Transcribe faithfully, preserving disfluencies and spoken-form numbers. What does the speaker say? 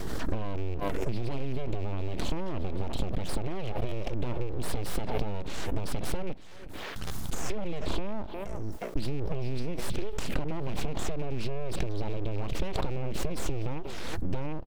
Euh, vous arrivez devant un écran avec votre personnage, et dans cette, dans cette scène, sur l'écran, je, on vous explique comment va fonctionner le jeu, ce que vous allez devoir faire, comme on le fait souvent dans